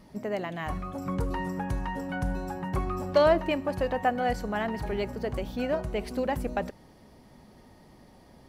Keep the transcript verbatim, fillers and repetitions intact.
de la nada. Todo el tiempo estoy tratando de sumar a mis proyectos de tejido, texturas y patrones.